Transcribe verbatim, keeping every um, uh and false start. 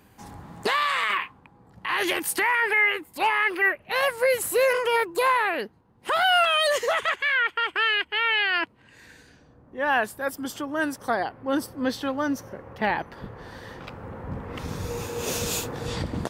Ah! I get stronger and stronger every single day. Yes, that's Mister Lens clap. Mister Lens tap.